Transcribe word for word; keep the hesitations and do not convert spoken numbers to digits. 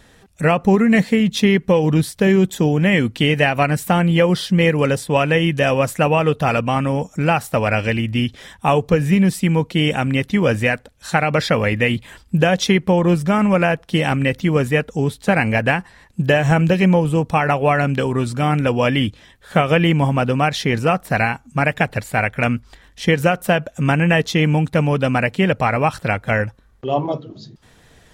راپورونه ښیي چې په وروستیو څو اونیو کې د افغانستان یو شمېر ولسوالۍ د وسلوالو طالبانو لاسته ورغلي دي او په ځینو سیمو کې امنیتي وضعیت خراب شوی دی. دا چې په اروزګان ولایت کې امنیتي وضعیت اوس څنګه ده، د همدغه موضوع په اړه غواړم د اروزګان لوالي ښاغلي محمد عمر شیرزاد سره مرکه تر سره کړم. شیرزاد صاحب، مننه چې موږ ته مو د مرکې لپاره وخت راکړ. سلامت اوسئ.